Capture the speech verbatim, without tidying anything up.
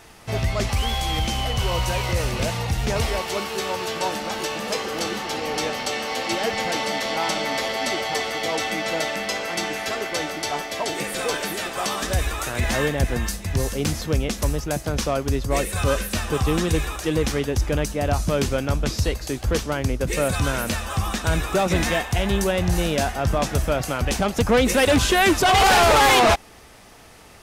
Play briefly in the ten-yard out area. He only had one thing on his mind, that was to take the ball into the area. He outpaced his man, he really touched the goalkeeper, and he was celebrating that whole And Owen Evans will in-swing it from this left-hand side with his right foot. Could do with a delivery that's going to get up over number six, who's Chris Rownley, the first man. And doesn't get anywhere near above the first man. But it comes to Greenslade, who shoots! Oh!